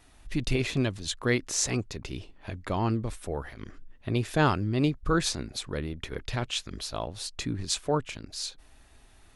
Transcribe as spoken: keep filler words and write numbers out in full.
reputation of his great sanctity had gone before him, and he found many persons ready to attach themselves to his fortunes.